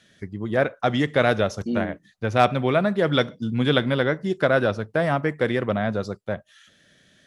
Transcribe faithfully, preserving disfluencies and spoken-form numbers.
कि वो यार अब ये करा जा सकता है, जैसा आपने बोला ना कि अब लग, मुझे लगने लगा कि ये करा जा सकता है, यहाँ पे एक करियर बनाया जा सकता है।